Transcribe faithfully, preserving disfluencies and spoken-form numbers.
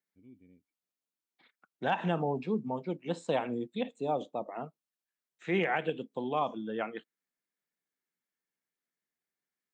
حلو هيك. لا إحنا موجود، موجود لسه يعني في احتياج طبعًا، في عدد الطلاب اللي يعني